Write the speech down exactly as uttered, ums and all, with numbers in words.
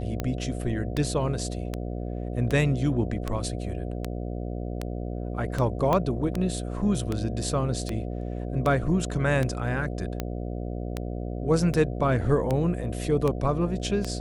He beat you for your dishonesty, and then you will be prosecuted. I call God the witness whose was the dishonesty, and by whose commands I acted. Wasn't it by her own and Fyodor Pavlovich's?